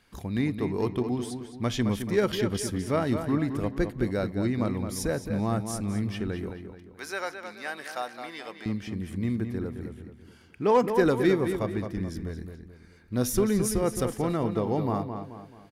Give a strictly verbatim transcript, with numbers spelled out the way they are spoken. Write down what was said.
מכונית או באוטובוס, מה שמבטיח שבסביבה יוכלו להתרפק בגעגועים על עומסי התנועה הצנועים של היום. וזה רק בניין אחד מיני רבים שנבנים בתל אביב. לא רק תל אביב הפכה בלתי נסבלת. נסו לנסוע צפונה או דרומה,